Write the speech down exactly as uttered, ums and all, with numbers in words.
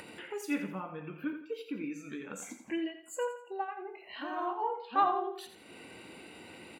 Was wäre wahr, wenn du pünktlich gewesen wärst? Blitzeblank, Haut, Haut.